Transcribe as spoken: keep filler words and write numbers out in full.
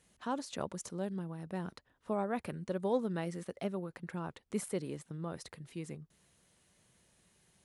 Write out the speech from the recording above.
Hardest job was to learn my way about, for I reckon that of all the mazes that ever were contrived, this city is the most confusing.